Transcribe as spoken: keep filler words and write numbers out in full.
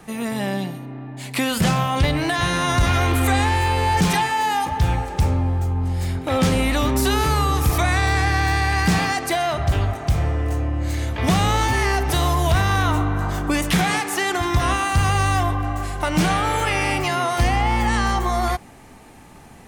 Yeah. Cause darling, I'm fragile, a little too fragile. Wall after wall, with cracks in them all. I know in your head I'm a